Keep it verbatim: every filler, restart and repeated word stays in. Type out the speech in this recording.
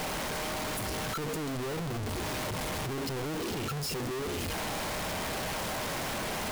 Côté Yonne, l'autoroute est concédée